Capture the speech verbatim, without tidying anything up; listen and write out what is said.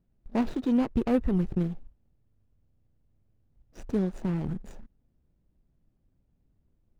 Why should you not be open with me?" Still silence.